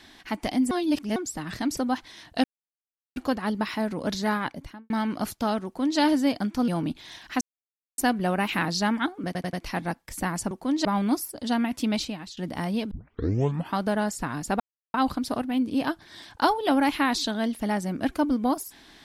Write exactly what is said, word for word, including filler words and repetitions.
حتى انزل لك الساعة خمسة صباح، اركض على البحر وارجع اتحمم افطر وكون جاهزة انطلق يومي. حسب لو رايحة على الجامعة بتحرك ساعة سبعة وكون سبعة ونص، جامعتي ماشي عشر دقايق، والمحاضرة ساعة سبعة وخمسة وأربعين دقيقة. أو لو رايحة على الشغل فلازم اركب الباص